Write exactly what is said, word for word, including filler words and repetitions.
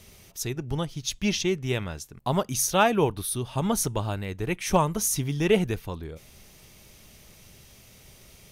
yapsaydı buna hiçbir şey diyemezdim. Ama İsrail ordusu Hamas'ı bahane ederek şu anda sivilleri hedef alıyor.